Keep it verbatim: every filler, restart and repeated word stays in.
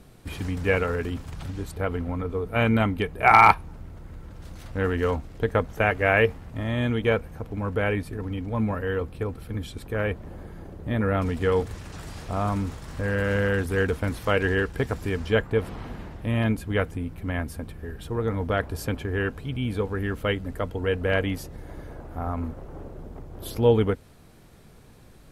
You should be dead already. I'm just having one of those. And I'm getting... Ah! There we go. Pick up that guy. And we got a couple more baddies here. We need one more aerial kill to finish this guy. And around we go. Um, there's their defense fighter here. Pick up the objective. And we got the command center here. So we're going to go back to center here. P D's over here fighting a couple red baddies. Um, slowly but